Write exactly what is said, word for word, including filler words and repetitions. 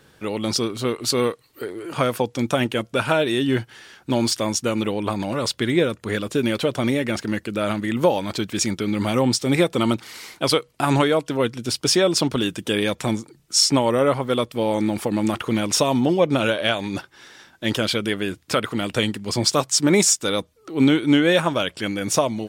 rollen så, så, så har jag fått en tanke att det här är ju någonstans den roll han har aspirerat på hela tiden. Jag tror att han är ganska mycket där han vill vara, naturligtvis inte under de här omständigheterna, men alltså, han har ju alltid varit lite speciell som politiker i att han snarare har velat vara någon form av nationell samordnare än, än kanske det vi traditionellt tänker på som statsminister. Att, och nu, nu är han verkligen en samordnare